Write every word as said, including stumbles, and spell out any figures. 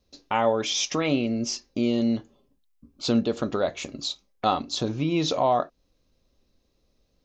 our strains in some different directions. Um, so these are